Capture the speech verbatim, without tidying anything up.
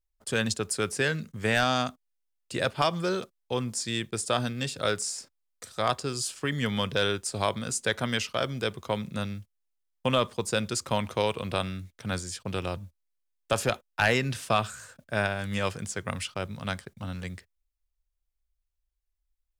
aktuell nicht dazu erzählen. Wer die App haben will und sie bis dahin nicht als gratis Freemium-Modell zu haben ist, der kann mir schreiben, der bekommt einen hundert Prozent Discount-Code und dann kann er sie sich runterladen. Dafür einfach äh, mir auf Instagram schreiben und dann kriegt man einen Link.